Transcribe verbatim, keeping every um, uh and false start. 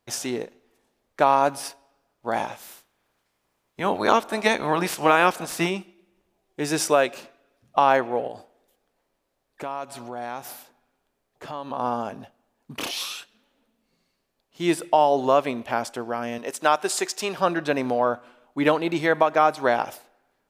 I see it. God's wrath. You know what we often get, or at least what I often see, is this like eye roll. God's wrath. Come on. He is all loving, Pastor Ryan. It's not the sixteen hundreds anymore. We don't need to hear about God's wrath.